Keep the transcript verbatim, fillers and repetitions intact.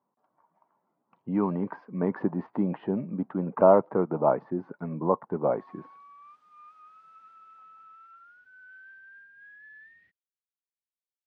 Unix makes a distinction between character devices and block devices.